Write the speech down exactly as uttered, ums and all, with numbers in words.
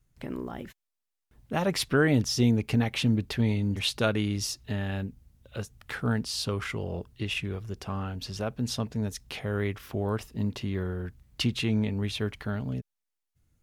in life. That experience, seeing the connection between your studies and a current social issue of the times, has that been something that's carried forth into your teaching and research currently?